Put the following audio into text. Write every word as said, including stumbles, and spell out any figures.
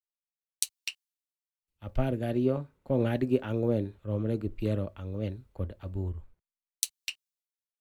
Apar gariyo kong'ad gi ang'wen romre gi piero ang'wen kod aboro.